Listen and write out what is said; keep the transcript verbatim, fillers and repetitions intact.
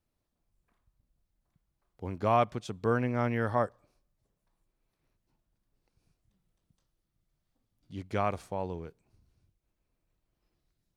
When God puts a burning on your heart, you got to follow it.